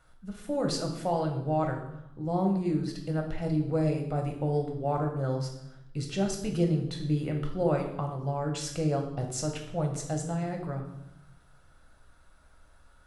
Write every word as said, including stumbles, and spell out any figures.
The force of falling water, long used in a petty way by the old water mills, is just beginning to be employed on a large scale at such points as Niagara.